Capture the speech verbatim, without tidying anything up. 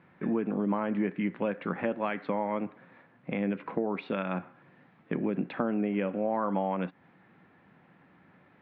It wouldn't remind you if you've left your headlights on, and of course, uh, it wouldn't turn the alarm on